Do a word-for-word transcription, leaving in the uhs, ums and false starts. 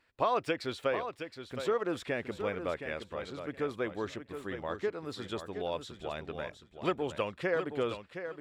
Politics has failed. Politics has Conservatives failed. can't complain Conservatives about can't gas prices about because gas they worship the free market, and this is just the law of supply and demand. Liberals don't care because